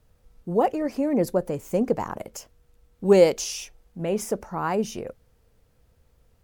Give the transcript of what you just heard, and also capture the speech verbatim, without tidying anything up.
What you're hearing is what they think about it, which may surprise you.